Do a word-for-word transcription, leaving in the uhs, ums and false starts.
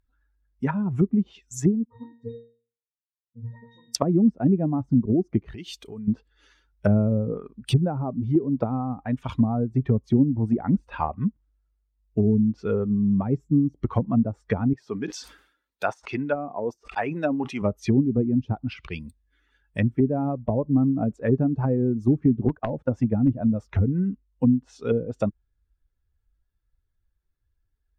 ja, wirklich sehen konnte. Zwei Jungs einigermaßen groß gekriegt und äh, Kinder haben hier und da einfach mal Situationen, wo sie Angst haben. Und äh, meistens bekommt man das gar nicht so mit, dass Kinder aus eigener Motivation über ihren Schatten springen. Entweder baut man als Elternteil so viel Druck auf, dass sie gar nicht anders können und äh, es dann